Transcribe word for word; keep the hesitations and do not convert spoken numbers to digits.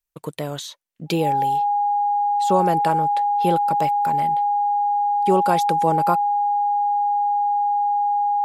Kulkuteos Dearly. Suomentanut Hilkka Pekkanen. Julkaistu vuonna